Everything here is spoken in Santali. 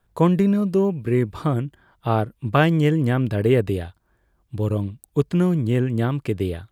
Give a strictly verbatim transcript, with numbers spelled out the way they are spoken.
ᱠᱳᱱᱰᱤᱱᱱᱳ ᱫᱚ ᱵᱨᱮᱚᱵᱷᱟᱱ ᱟᱨ ᱵᱟᱭ ᱧᱮᱞ ᱧᱟᱢ ᱫᱟᱲᱮ ᱟᱫᱮᱭᱟ, ᱵᱚᱨᱚᱝ ᱩᱛᱱᱟᱹᱣ ᱧᱮᱞ ᱧᱟᱢ ᱠᱮᱫᱮᱭᱟ ᱾